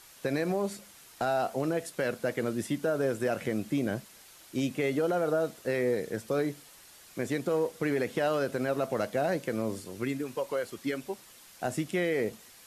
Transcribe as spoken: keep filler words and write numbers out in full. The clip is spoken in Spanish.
tenemos a una experta que nos visita desde Argentina y que yo la verdad eh, estoy, me siento privilegiado de tenerla por acá y que nos brinde un poco de su tiempo. Así que